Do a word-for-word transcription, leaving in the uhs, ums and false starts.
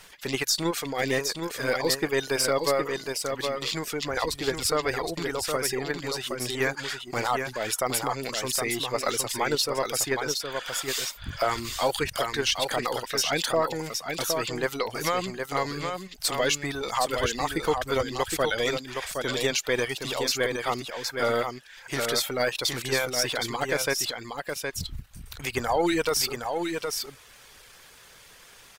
Wenn ich jetzt nur für meine, jetzt nur für meine äh, ausgewählte Server, ausgewählte Server wenn ich nur für meine ausgewählte Server hier oben die Logfiles sehen will, muss ich eben hier meine Art bei Instanz machen und schon sehe ich, was alles auf meinem Server passiert ist. Ähm, auch recht praktisch, ich kann auch etwas eintragen, aus welchem Level auch immer. Ähm, zum Beispiel habe ich heute nachgeguckt, wird dann im Logfile erwähnt, wenn man hier später richtig auswerten kann, äh, hilft es vielleicht, dass man hier sich einen Marker setzt. Wie genau ihr das, wie genau ihr das